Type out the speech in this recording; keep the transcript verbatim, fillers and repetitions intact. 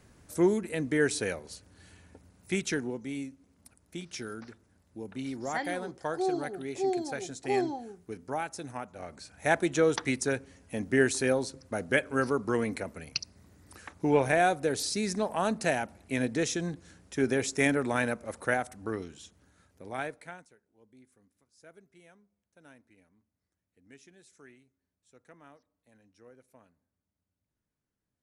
Food and beer sales. Featured will be featured will be Rock Salud. Island Parks ooh, and Recreation ooh, concession stand ooh. with brats and hot dogs. Happy Joe's Pizza and beer sales by Bent River Brewing Company, who will have their seasonal on tap in addition to their standard lineup of craft brews. The live concert will be from seven p m to nine p m Admission is free, so come out and enjoy the fun.